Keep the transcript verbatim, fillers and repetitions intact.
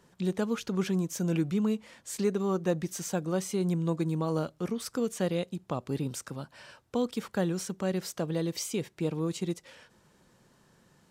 Для того, чтобы жениться на любимой, следовало добиться согласия ни много ни мало русского царя и папы римского. Палки в колеса паре вставляли все, в первую очередь